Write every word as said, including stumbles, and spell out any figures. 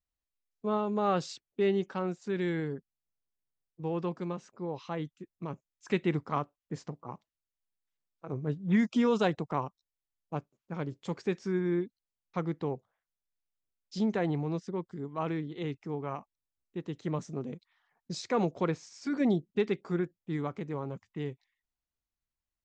まあまあ、疾病に関する防毒マスクを履いて、まあ、つけてるかですとか、あの、まあ、有機溶剤とか、まあ、やはり直接嗅ぐと人体にものすごく悪い影響が出てきますので、しかもこれすぐに出てくるっていうわけではなくて、